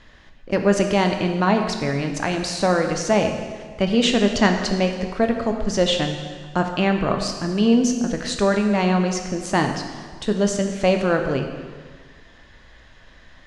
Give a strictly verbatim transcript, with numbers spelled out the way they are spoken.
It was again, in my experience, I am sorry to say, that he should attempt to make the critical position of Ambrose a means of extorting Naomi's consent to listen favorably